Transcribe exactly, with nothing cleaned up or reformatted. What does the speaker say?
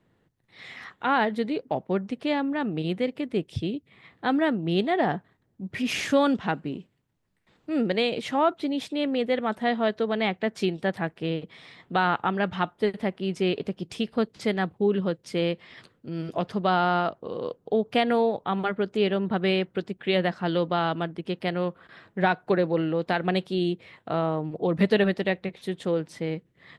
আর যদি অপরদিকে আমরা মেয়েদেরকে দেখি, আমরা মেয়েরা ভীষণ ভাবি। হুম, মানে সব জিনিস নিয়ে মেয়েদের মাথায় হয়তো মানে একটা চিন্তা থাকে, বা আমরা ভাবতে থাকি যে এটা কি ঠিক হচ্ছে না ভুল হচ্ছে, উম, অথবা ও ও কেন আমার প্রতি এরম ভাবে প্রতিক্রিয়া দেখালো, বা আমার দিকে কেন রাগ করে বলল, তার মানে কি আম, ওর ভেতরে ভেতরে একটা কিছু চলছে।